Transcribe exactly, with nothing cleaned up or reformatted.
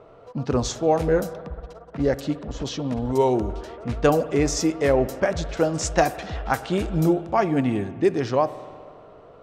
um transformer e aqui como se fosse um row. Então esse é o PadTran Step aqui no Pioneer D D J